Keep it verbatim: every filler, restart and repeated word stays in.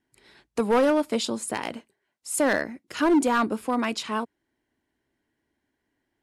The royal official said, "Sir, come down before my child